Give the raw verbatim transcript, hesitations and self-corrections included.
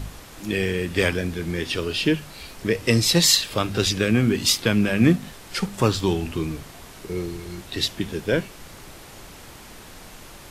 değerlendirmeye çalışır ve ensest fantazilerinin ve istemlerinin çok fazla olduğunu tespit eder.